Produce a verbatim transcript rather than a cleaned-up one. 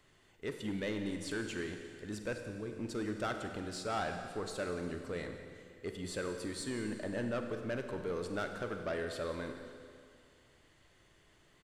If you may need surgery, it is best to wait until your doctor can decide before settling your claim. If you settle too soon and end up with medical bills not covered by your settlement,